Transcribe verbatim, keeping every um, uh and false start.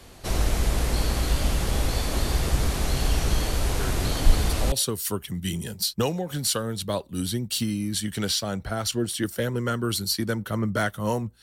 Also for convenience. No more concerns about losing keys. You can assign passwords to your family members and see them coming back home